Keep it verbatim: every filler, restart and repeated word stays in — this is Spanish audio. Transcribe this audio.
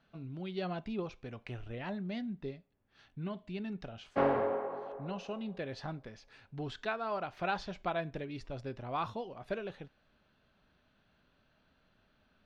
muy llamativos, pero que realmente no tienen trasfondo, no son interesantes. Buscad ahora frases para entrevistas de trabajo, hacer el ejercicio.